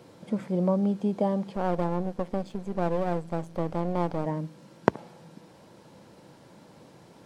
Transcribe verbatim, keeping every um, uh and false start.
تو فیلم‌ها می‌دیدم که آدم‌ها می‌گفتن چیزی برای از دست دادن ندارم.